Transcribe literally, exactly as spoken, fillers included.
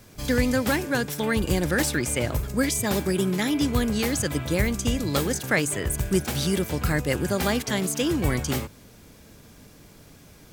During the Rite Rug Flooring Anniversary Sale, we're celebrating ninety-one years of the guaranteed lowest prices with beautiful carpet with a lifetime stain warranty